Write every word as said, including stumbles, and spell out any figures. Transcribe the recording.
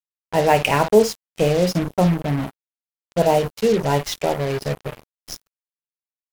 I like apples, pears, and pomegranates, but I do like strawberries or grapes.